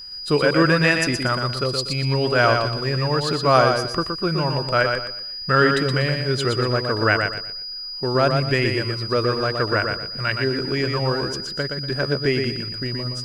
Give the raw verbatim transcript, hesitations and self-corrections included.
So Edward and Nancy found themselves steamrolled out, and Leonora survives, the perfectly normal type, married to a man who is rather like a rabbit. For Rodney Bayham is rather like a rabbit, and I hear that Leonora is expected to have a baby in three months'